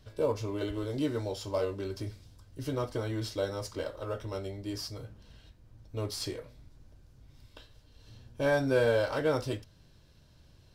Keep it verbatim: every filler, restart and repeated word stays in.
They're also really good and give you more survivability if you're not gonna use Lionel's Glare. I'm recommending these uh, notes here. And uh, I'm gonna take